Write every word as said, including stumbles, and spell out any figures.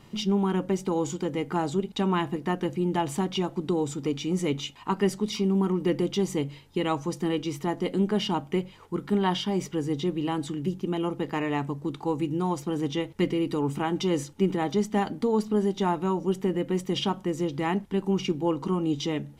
numără peste o sută de cazuri, cea mai afectată fiind Alsacia cu două sute cincizeci. A crescut și numărul de decese. Ieri au fost înregistrate încă șapte, urcând la șaisprezece bilanțul victimelor pe care le-a făcut COVID nouăsprezece pe teritoriul francez. Dintre acestea, douăsprezece aveau vârste de peste șaptezeci de ani, precum și boli cronice.